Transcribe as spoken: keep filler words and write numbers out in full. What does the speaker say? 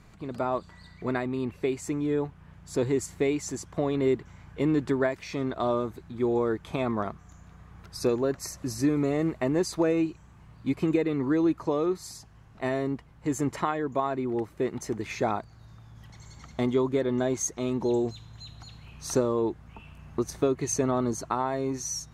talking about when I mean facing you. So his face is pointed in the direction of your camera. So let's zoom in, and this way you can get in really close and his entire body will fit into the shot. And you'll get a nice angle. So let's focus in on his eyes.